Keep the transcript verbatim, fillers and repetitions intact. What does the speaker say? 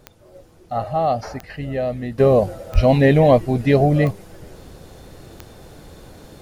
Ah! ah! s'écria Médor, j'en ai long à vous dérouler.